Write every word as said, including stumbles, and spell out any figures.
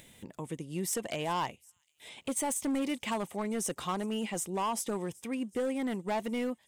over the use of A I. It's estimated California's economy has lost over three billion dollars in revenue